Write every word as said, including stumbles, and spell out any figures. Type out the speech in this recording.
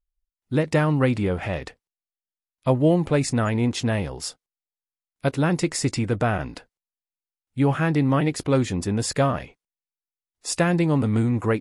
Let Down Radiohead. A Warm Place Nine Inch Nails. Atlantic City the Band. Your Hand in Mine Explosions in the Sky. Standing on the Moon Great